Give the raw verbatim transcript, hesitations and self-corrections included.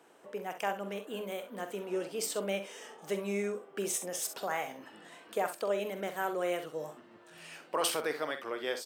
να κάνουμε είναι να δημιουργήσουμε the new business plan. Και αυτό είναι μεγάλο έργο. Πρόσφατα είχαμε εκλογές